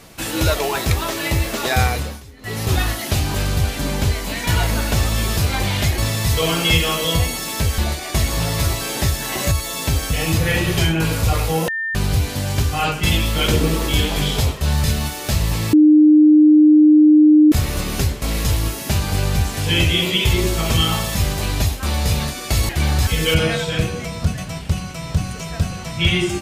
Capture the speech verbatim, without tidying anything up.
Donino encouragement and support Karthik Kaluru Sejindi Sama introduction. He is